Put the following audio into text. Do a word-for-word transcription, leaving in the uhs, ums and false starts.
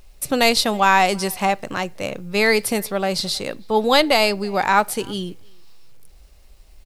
Explanation why it just happened like that. Very tense relationship. But one day we were out to eat